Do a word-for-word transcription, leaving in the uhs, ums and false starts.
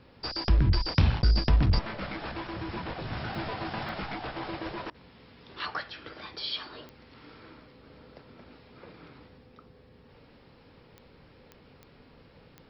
How could you do that to Shelley?